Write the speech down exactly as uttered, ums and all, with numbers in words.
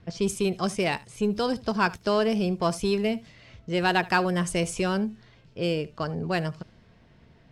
Allí sin, o sea, sin todos estos actores es imposible llevar a cabo una sesión eh, con, bueno,